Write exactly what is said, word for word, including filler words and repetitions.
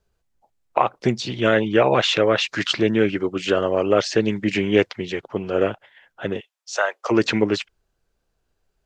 Baktın ki yani yavaş yavaş güçleniyor gibi bu canavarlar. Senin gücün yetmeyecek bunlara. Hani sen kılıç mılıç